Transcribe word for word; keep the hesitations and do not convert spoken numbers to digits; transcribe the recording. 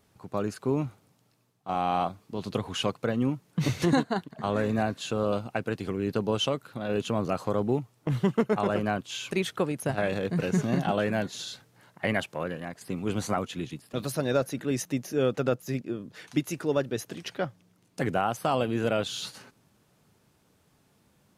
kúpalisku a bol to trochu šok pre ňu, ale ináč aj pre tých ľudí to bol šok, neviem, čo mám za chorobu, ale ináč... Triškovica. Hej, hej, presne, ale ináč... A ináč povede nejak s tým, už sme sa naučili žiť. No to sa nedá cyklisti, teda bicyklovať bez trička? Tak dá sa, ale vyzeráš